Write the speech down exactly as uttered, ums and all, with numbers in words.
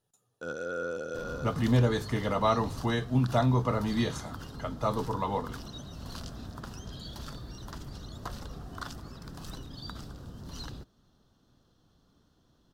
Uh... La primera vez que grabaron fue Un tango para mi vieja, cantado por Laborde.